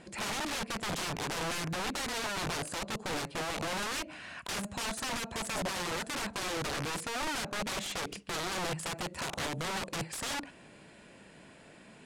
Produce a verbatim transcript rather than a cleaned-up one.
تمام حرکت جمعی و مردمی برای مباحثات و کمک معاونه از پارسال و پس از بیانات رهبران دولت مبنی بر شکل‌گیری نهضت تعاون و احسان